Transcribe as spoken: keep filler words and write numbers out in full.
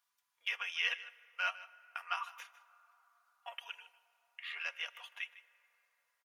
Gabriel bat à Marthe. Entre nous, je l'avais apporté.